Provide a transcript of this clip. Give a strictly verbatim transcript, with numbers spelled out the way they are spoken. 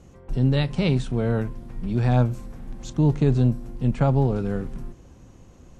In that case where you have school kids in, in trouble or they're